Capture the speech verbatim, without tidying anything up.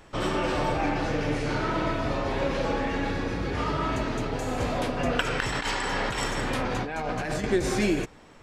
Now, as you can see,